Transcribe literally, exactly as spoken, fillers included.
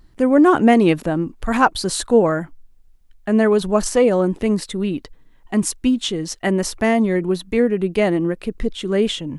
There were not many of them, perhaps a score, and there was wassail and things to eat, and speeches, and the Spaniard was bearded again in recapitulation.